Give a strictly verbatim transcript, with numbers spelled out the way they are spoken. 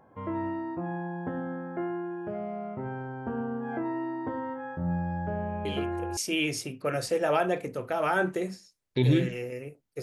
Y sí, sí, conocés la banda que tocaba antes, Ujú. eh,